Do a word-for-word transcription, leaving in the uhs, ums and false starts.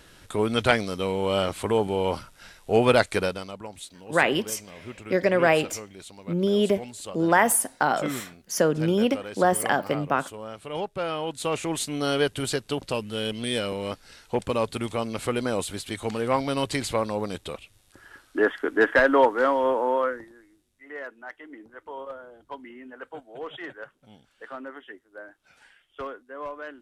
hvor undertegnede å få lov å overrekke det, denne blomsten. Right. You're going to write need less of. So need less of in box. Så for jeg håper, Odd Sars Olsen, vet du sitter opptatt mye, og håper at du kan følge med oss hvis vi kommer i gang med noe tilsvarende over nyttår. Det skal, det skal jeg love, og, og gleden er ikke mindre på, på min eller på vår side. Det kan jeg forsikre deg. Så det var vel